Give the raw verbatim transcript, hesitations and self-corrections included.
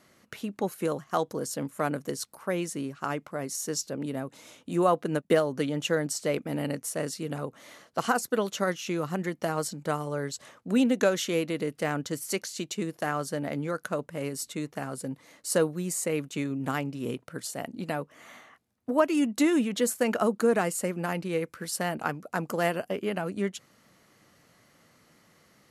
People feel helpless in front of this crazy high-priced system. You know, you open the bill, the insurance statement, and it says, you know, the hospital charged you one hundred thousand dollars. We negotiated it down to sixty-two thousand dollars, and your copay is two thousand dollars, so we saved you ninety-eight percent. You know, what do you do? You just think, oh, good, I saved ninety-eight percent. I'm I'm glad, you know, you're